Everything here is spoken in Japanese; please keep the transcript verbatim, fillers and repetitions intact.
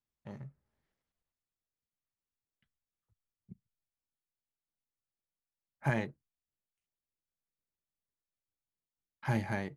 うん。はい。はいはい。